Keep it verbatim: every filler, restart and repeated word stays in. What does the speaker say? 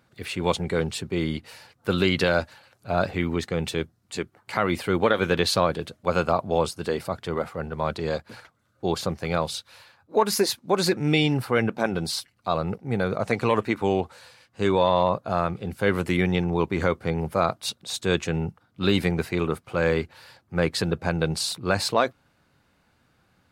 if she wasn't going to be the leader uh, who was going to, to carry through whatever they decided, whether that was the de facto referendum idea or something else. What does this? What does it mean for independence, Alan? You know, I think a lot of people who are um, in favour of the union will be hoping that Sturgeon leaving the field of play makes independence less likely.